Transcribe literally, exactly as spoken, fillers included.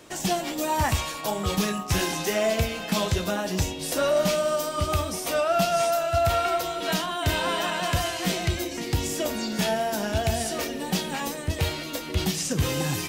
Sunrise on a winter's day, cause your body's so, so nice, so nice, so nice, so nice.